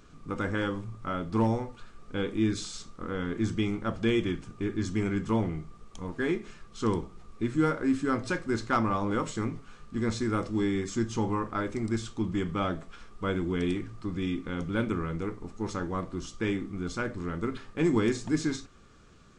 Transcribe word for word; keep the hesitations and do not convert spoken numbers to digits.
that I have uh, drawn uh, is uh, is being updated, is being redrawn. Okay, so if you are, if you uncheck this camera only option, you can see that we switch over. I think this could be a bug, by the way, to the uh, Blender render. Of course, I want to stay in the cycle render. Anyways, this is